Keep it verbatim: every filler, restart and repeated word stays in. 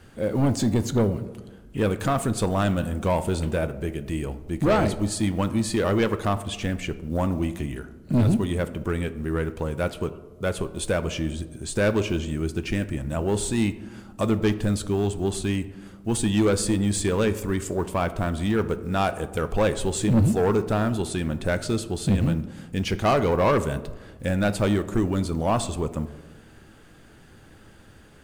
uh, once it gets going. Yeah, the conference alignment in golf isn't that a big a deal because right. we see one, we see we have a conference championship one week a year. Mm-hmm. That's where you have to bring it and be ready to play. That's what that's what establishes establishes you as the champion. Now we'll see other Big Ten schools. We'll see we'll see U S C and U C L A three, four, five times a year, but not at their place. We'll see them mm-hmm. in Florida at times. We'll see them in Texas. We'll see mm-hmm. them in in Chicago at our event, and that's how you accrue wins and losses with them.